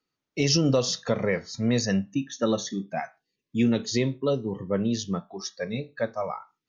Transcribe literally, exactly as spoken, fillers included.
És un dels carrers més antics de la ciutat i un exemple d'urbanisme costaner català.